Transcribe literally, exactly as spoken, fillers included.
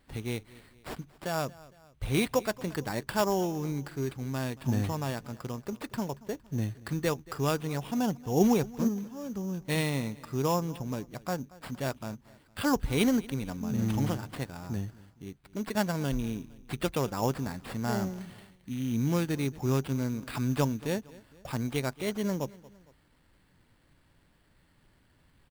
되게 진짜 베일 것 같은 그 날카로운 그 정말 정서나 네. 약간 그런 끔찍한 것들? 네. 근데 그 와중에 화면은 너무 예쁜? 음, 화면 너무 예쁜. 예, 그런 정말 약간 진짜 약간 칼로 베이는 느낌이란 말이에요. 음. 정서 자체가. 네. 이 끔찍한 장면이 직접적으로 나오진 않지만 네. 이 인물들이 보여주는 감정들, 관계가 깨지는 것